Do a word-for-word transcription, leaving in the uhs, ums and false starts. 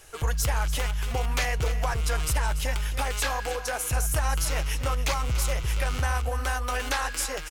얼굴은 착해 몸매도 완전 착해 밝혀보자 사사체 넌 광채가 나고 난 널 낳지